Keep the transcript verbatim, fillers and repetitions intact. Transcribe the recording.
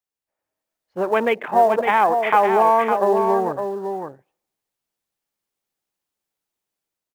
So that when they called when they out, called how long, out, O Lord, O Lord,